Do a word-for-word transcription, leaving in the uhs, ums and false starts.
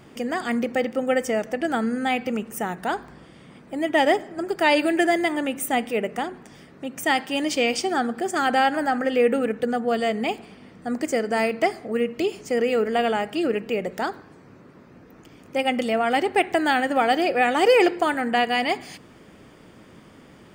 ക്കുന്ന അണ്ടിപ്പരിപ്പും കൂടെ ചേർത്തിട്ട് നന്നായിട്ട് മിക്സ് ആക്കാം. എന്നിട്ട് അത് നമുക്ക് കൈകൊണ്ട് തന്നെ അങ്ങ് മിക്സ് ആക്കി എടുക്കാം. മിക്സ് ആക്കിയതിന് ശേഷം നമുക്ക് സാധാരണ നമ്മൾ ലഡു ഉരുട്ടുന്ന പോലെ തന്നെ നമുക്ക് ചെറുതായിട്ട് ഉരുട്ടി ചെറിയ ഉരുളകളാക്കി ഉരുട്ടിയെടുക്കാം. ഇതേ കണ്ടില്ലേ, വളരെ പെട്ടെന്നാണ് ഇത്, വളരെ വളരെ എളുപ്പമാണ് ഉണ്ടാക്കാൻ.